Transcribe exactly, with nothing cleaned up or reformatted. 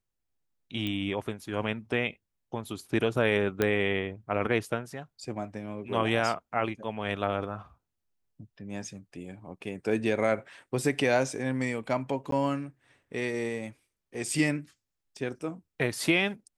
y ofensivamente con sus tiros de, de- a larga distancia, Se mantenía un no golazo. había alguien como él, la verdad. No tenía sentido. Ok, entonces Gerrard, vos te quedás en el mediocampo con eh, eh, cien, ¿cierto? Eh, cien